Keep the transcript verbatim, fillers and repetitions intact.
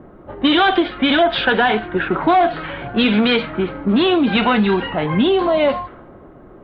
Вперед и вперед шагает пешеход, и вместе с ним его неутомимая